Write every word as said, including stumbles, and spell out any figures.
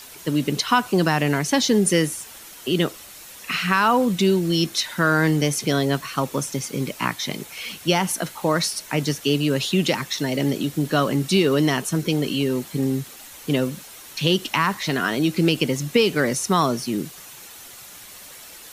that we've been talking about in our sessions is, you know, how do we turn this feeling of helplessness into action? Yes, of course, I just gave you a huge action item that you can go and do. And that's something that you can, you know, take action on. And you can make it as big or as small as you